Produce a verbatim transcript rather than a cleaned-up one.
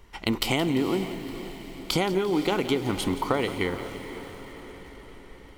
And Cam Newton, Cam Newton, we got to give him some credit here.